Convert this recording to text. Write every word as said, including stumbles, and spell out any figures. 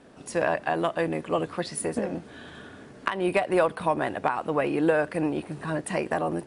to a, a, lot, a lot of criticism, mm. and you get the odd comment about the way you look, and you can kind of take that on the